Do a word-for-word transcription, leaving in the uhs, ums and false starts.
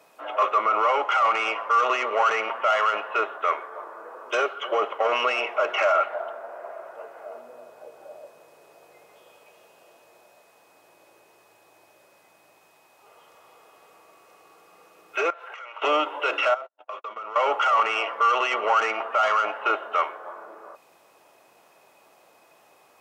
of the Monroe County Early Warning Siren System. This was only a test. This concludes the test of the Monroe County Early Warning Siren System.